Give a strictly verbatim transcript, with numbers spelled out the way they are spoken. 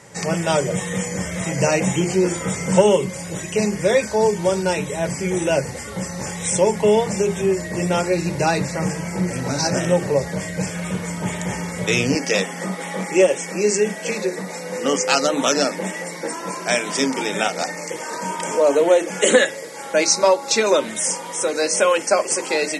one Naga. He died due to cold. It became very cold one night after you left. So cold that the Naga, he died from having no cloth. Being eaten. Yes, he is treated. No sadhan bhajan and simply Naga. Well, the way they smoke chillums, so they're so intoxicated